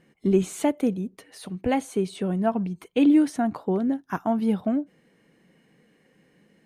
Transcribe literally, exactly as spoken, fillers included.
Les satellites sont placés sur une orbite héliosynchrone à environ